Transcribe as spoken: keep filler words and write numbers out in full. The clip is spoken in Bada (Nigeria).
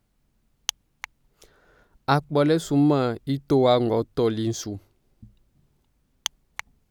Akbole suma ito wanggo to linsu.